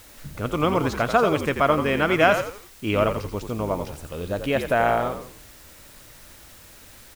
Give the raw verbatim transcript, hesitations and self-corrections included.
Que nosotros no hemos descansado en este parón de Navidad y ahora, por supuesto, no vamos a hacerlo. Desde aquí hasta...